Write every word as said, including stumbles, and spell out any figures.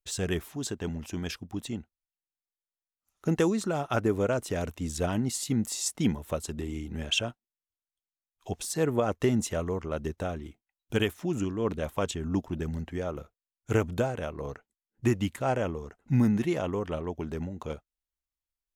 și să refuzi să te mulțumești cu puțin. Când te uiți la adevărații artizani, simți stimă față de ei, nu-i așa? Observă atenția lor la detalii, refuzul lor de a face lucru de mântuială, răbdarea lor, dedicarea lor, mândria lor la locul de muncă.